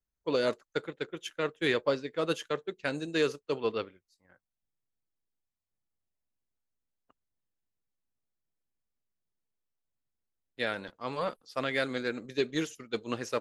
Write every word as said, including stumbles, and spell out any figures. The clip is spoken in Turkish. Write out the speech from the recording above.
Kolay artık takır takır çıkartıyor. Yapay zeka da çıkartıyor. Kendin de yazıp da bulabilirsin yani. Yani ama sana gelmelerini bir de bir sürü de bunu